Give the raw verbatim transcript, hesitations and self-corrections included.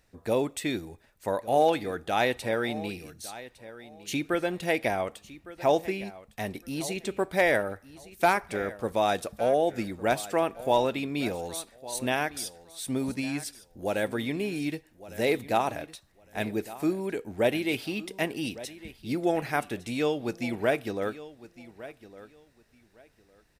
go-to for all your dietary needs. Cheaper than takeout, healthy and easy to prepare, Factor provides all the restaurant-quality meals, snacks, smoothies, whatever you need, they've got it. And with food ready to heat and eat, you won't have to deal with the regular